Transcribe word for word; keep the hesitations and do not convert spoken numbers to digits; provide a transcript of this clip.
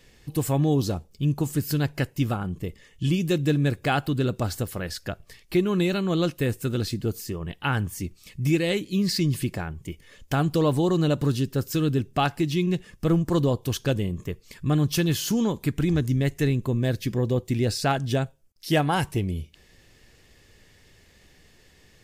molto famosa, in confezione accattivante, leader del mercato della pasta fresca, che non erano all'altezza della situazione, anzi direi insignificanti. Tanto lavoro nella progettazione del packaging per un prodotto scadente, ma non c'è nessuno che prima di mettere in commercio i prodotti li assaggia? Chiamatemi!